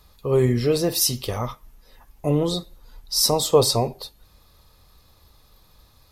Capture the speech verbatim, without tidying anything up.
Rue Joseph Sicard, onze, cent soixante